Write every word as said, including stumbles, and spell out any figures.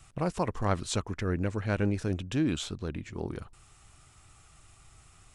But I thought a private secretary never had anything to do, said Lady Julia.